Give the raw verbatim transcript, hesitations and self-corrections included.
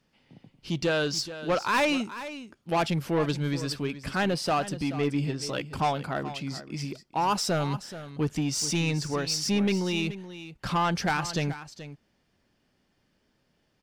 He does, he does what, I, what I, watching four of his movies this week, kind of saw it to be maybe his like calling card, which he's, he's, he's awesome, awesome with these with scenes, these where scenes seemingly, where seemingly contrasting, contrasting